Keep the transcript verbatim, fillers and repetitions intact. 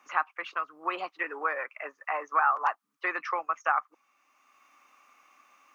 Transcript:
as health professionals, we have to do the work as as well, like do the trauma stuff.